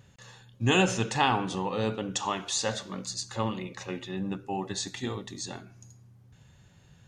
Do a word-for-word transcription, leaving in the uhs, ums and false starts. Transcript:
None of the towns or urban-type settlements is currently included in the Border Security Zone.